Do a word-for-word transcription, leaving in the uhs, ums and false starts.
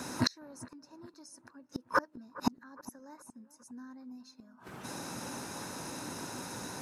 Manufacturers continue to support the equipment and obsolescence is not an issue.